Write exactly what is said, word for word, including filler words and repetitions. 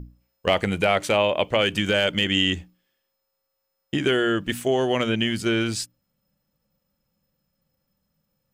rocking the docs. I'll, I'll probably do that maybe either before one of the newses